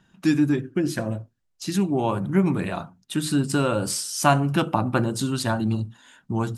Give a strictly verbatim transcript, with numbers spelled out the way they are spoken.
对对对，混淆了。其实我认为啊，就是这三个版本的蜘蛛侠里面，我